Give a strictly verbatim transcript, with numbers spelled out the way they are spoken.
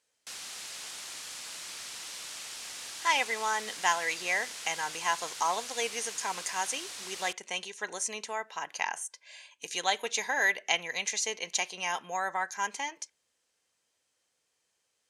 Hi everyone, Valerie here, and on behalf of all of the ladies of Kamikaze, we'd like to thank you for listening to our podcast. If you like what you heard and you're interested in checking out more of our content,